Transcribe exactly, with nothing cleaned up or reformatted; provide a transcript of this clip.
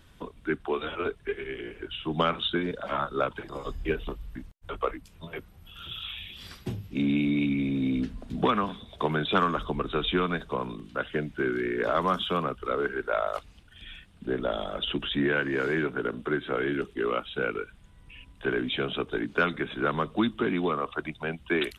de poder eh, sumarse a la tecnología para Internet. Y bueno, comenzaron las conversaciones con la gente de Amazon a través de la de la subsidiaria de ellos, de la empresa de ellos que va a hacer televisión satelital, que se llama Kuiper, y bueno, felizmente